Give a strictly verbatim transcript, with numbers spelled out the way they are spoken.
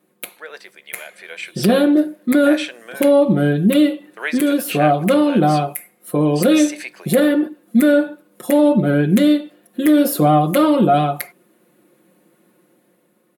relatively new outfit, I should say. J'aime me promener le soir dans la forêt. J'aime me promener le soir dans la